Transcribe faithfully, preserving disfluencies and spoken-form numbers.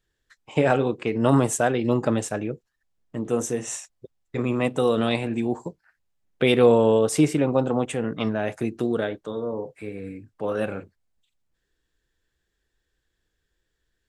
Es algo que no me sale y nunca me salió. Entonces, que mi método no es el dibujo, pero sí, sí lo encuentro mucho en, en la escritura y todo, eh, poder